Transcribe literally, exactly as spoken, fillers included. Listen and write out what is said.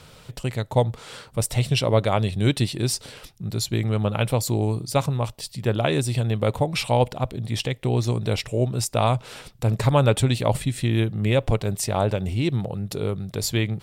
Elektriker kommen, was technisch aber gar nicht nötig ist. Und deswegen, wenn man einfach so Sachen macht, die der Laie sich an den Balkon schraubt, ab in die Steckdose und der Strom ist da, dann kann man natürlich auch viel, viel mehr Potenzial dann heben. Und ähm, deswegen